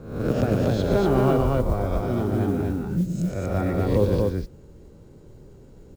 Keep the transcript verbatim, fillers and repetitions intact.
Tänään on haipaa enää mennä.